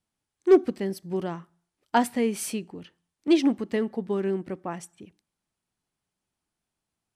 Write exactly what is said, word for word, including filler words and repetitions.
Nu putem zbura, asta e sigur, nici nu putem coborî în prăpastie.